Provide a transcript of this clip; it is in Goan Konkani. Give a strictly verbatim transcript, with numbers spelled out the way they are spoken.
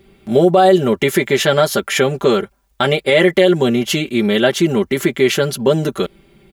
मोबायल नोटिफिकेशनां सक्षम कर आनी ऍरटेल मनीचीं ईमेलाचीं नोटिफिकेशन्स बंद कर.